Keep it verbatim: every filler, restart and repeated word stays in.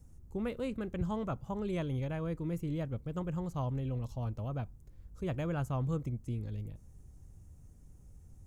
กูไม่เอ้ยมันเป็นห้องแบบห้องเรียนอะไรอย่างเงี้ยก็ได้เว้ยกูไม่ซีเรียสแบบไม่ต้องเป็นห้องซ้อมในโรงละครแต่ว่าแบบคืออยากได้เวลาซ้อมเพิ่มจริงๆอะไรเงี้ย